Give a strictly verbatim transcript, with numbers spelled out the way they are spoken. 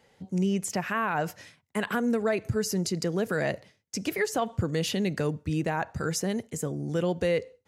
needs to have, and I'm the right person to deliver it. To give yourself permission to go be that person is a little bit